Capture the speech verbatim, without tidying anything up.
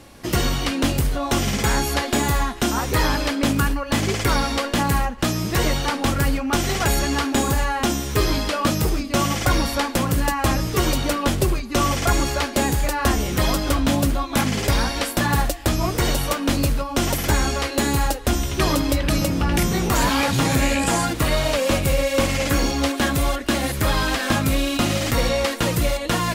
Infinito y más allá, agarre mi mano, la invito a volar. De esta morra yo más te vas a enamorar. Tú y yo, tú y yo vamos a volar. Tú y yo, tú y yo vamos a viajar. En otro mundo, mami, a estar. Con el sonido vas a bailar. Con mi rima te voy a encontrar un amor que es para mí. Desde que la